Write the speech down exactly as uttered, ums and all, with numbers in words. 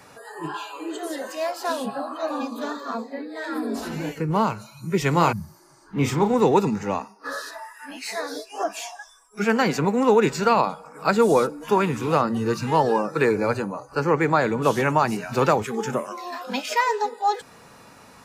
助理，今天上午工作没做好，被骂了。被骂了？被谁骂了？你什么工作？我怎么知道？没事，过去。不是，那你什么工作我得知道啊！而且我作为你组长，你的情况我不得了解吗？再说了，被骂也轮不到别人骂你。走，带我去舞池找。没事，都过去。